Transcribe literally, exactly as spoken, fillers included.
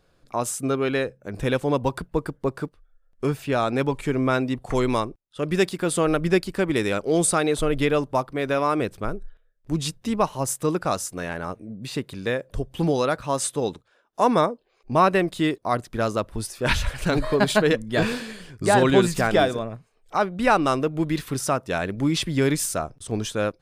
aslında böyle hani telefona bakıp bakıp bakıp öf ya ne bakıyorum ben deyip koyman. Sonra bir dakika sonra, bir dakika bile değil yani on saniye sonra geri alıp bakmaya devam etmen. Bu ciddi bir hastalık aslında yani bir şekilde toplum olarak hasta olduk. Ama madem ki artık biraz daha pozitif yerlerden konuşmaya gel. zorluyoruz gel, kendimizi. Gel bana. Abi bir yandan da bu bir fırsat yani. Bu iş bir yarışsa sonuçta